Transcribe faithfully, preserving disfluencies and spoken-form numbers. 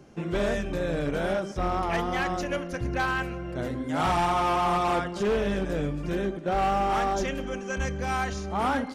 ብንረሳ ቀኛችንም ትክዳን ቀኛችንም ትክዳን አንቺን ብንዘነጋሽ